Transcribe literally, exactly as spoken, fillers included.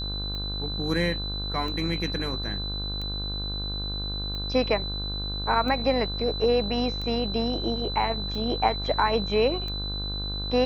वो पूरे काउंटिंग में कितने होते हैं? ठीक है, आ, मैं गिन लेती हूँ। A B C D E F G H I जे के